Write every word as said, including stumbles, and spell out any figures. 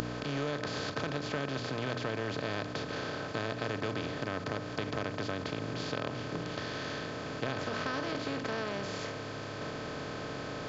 U X content strategists and U X writers at uh, at Adobe in our pro big product design team. So, yeah. So how did you guys